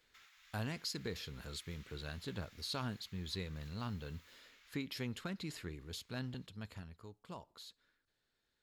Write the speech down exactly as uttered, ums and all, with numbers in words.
An exhibition has been presented at the Science Museum in London featuring twenty-three resplendent mechanical clocks.